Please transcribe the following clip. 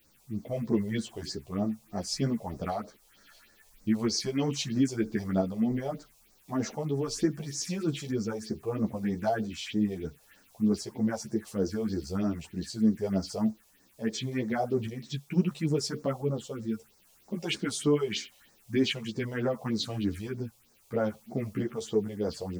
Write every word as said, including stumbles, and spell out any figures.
um compromisso com esse plano, assina o contrato, e você não utiliza em determinado momento, mas quando você precisa utilizar esse plano, quando a idade chega, quando você começa a ter que fazer os exames, precisa de internação, é te negado o direito de tudo que você pagou na sua vida. Quantas pessoas deixam de ter melhor condição de vida para cumprir com a sua obrigação de